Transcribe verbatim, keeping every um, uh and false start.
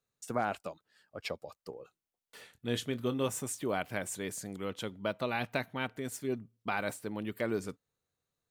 Ezt vártam a csapattól. Na és mit gondolsz a Stuart House Racingről? Csak betalálták Martinsville, bár ezt én mondjuk előzetesen